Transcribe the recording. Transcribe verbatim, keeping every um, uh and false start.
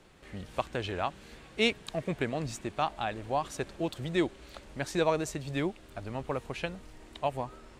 puis partagez-la. Et en complément, n'hésitez pas à aller voir cette autre vidéo. Merci d'avoir regardé cette vidéo. À demain pour la prochaine. Au revoir.